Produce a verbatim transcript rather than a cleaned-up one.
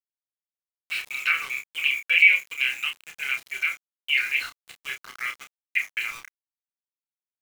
fundaron un imperio con el nombre de la ciudad y Alejo fue proclamado emperador.